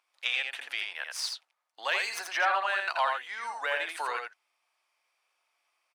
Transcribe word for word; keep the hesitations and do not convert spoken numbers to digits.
and convenience. Ladies and gentlemen, are you ready for a